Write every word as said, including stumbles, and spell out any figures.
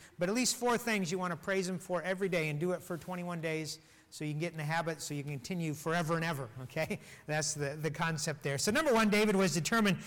But at least four things you want to praise Him for every day, and do it for twenty-one days so you can get in the habit so you can continue forever and ever, okay? That's the, the concept there. So number one, David was determined